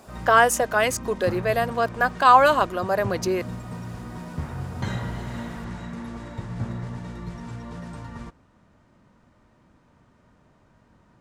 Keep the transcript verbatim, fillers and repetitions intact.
काल सकाळीं स्कूटरीवेल्यान वतना कावळो हागलो मरे म्हजेर.